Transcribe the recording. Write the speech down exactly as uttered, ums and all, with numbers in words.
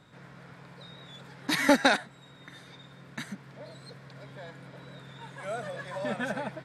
Okay. Good? Okay, hold on a second.